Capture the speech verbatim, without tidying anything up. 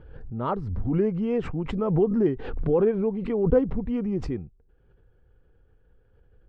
Nurse ভুলে গিয়ে সুচ না বদলে পরের রোগীকে ওটাই ফুটিয়ে দিয়েছেন।